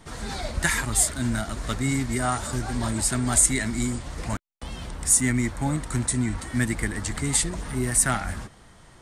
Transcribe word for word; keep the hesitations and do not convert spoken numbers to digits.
تحرص أن الطبيب يأخذ ما يسمى سي إم إي Point. سي إم إي Point Continued Medical Education هي ساعة